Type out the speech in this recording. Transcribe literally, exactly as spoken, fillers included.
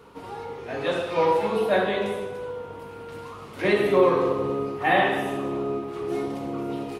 And just for a few seconds, raise your hands